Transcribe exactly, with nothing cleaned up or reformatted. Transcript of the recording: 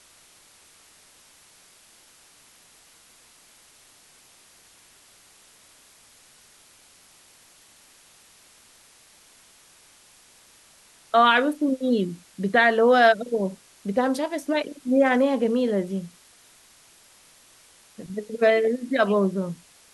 اه، عروس النيل بتاع اللي هو اه بتاع مش عارفه اسمها ايه، اللي هي عينيها جميله دي. بتبقى دي اباظه.